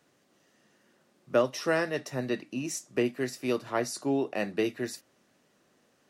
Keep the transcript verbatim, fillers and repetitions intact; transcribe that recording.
Beltran attended East Bakersfield High School and Bakersfield